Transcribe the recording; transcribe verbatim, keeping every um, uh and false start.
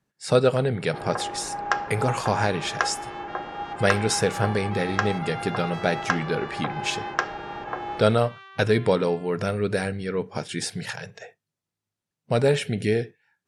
صادقانه میگم پاتریس، انگار خواهرش هستی. و این رو صرفاً به این دلیل نمیگم که دانا بدجوری داره پیر میشه. دانا ادای بالا آوردن رو در میاره و پاتریس میخنده. مادرش میگه